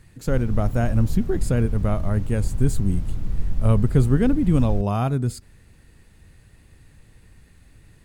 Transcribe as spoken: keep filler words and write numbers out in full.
Excited about that, and I'm super excited about our guest this week uh, because we're going to be doing a lot of this